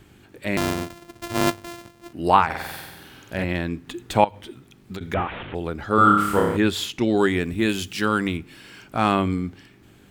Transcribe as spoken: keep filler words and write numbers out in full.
and life and talked the gospel and heard from his story and his journey. Um,